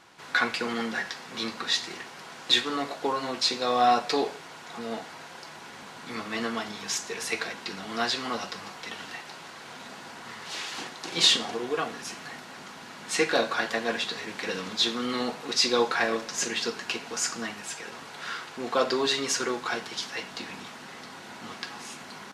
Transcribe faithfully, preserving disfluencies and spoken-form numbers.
環境問題とリンクしている。自分の心の内側とこの今目の前に映ってる世界っていうのは同じものだと思っているので、一種のホログラムですよね。世界を変えたがる人がいるけれども、自分の内側を変えようとする人って結構少ないんですけれども、僕は同時にそれを変えていきたいっていうふうに